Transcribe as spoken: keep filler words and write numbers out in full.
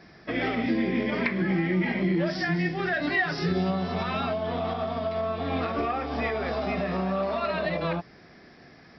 我下面不能这样。